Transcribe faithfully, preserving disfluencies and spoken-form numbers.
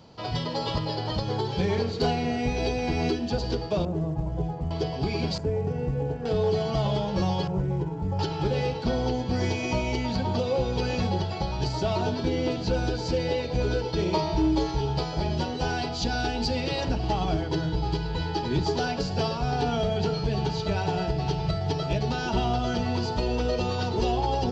There's land just above. We've sailed a long, long way with a cool breeze blowing. The sun bids us say good day. When the light shines in the harbor, it's like stars up in the sky. And my heart is full of